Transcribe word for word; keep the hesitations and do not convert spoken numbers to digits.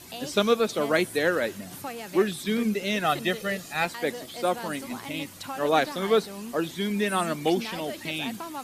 And some of us are right there right now. We're zoomed in on different aspects of suffering and pain in our life. Some of us are zoomed in on emotional pain.